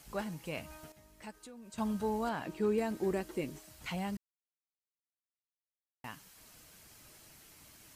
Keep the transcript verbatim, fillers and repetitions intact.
과 함께 각종 정보와 교양 오락 등 다양한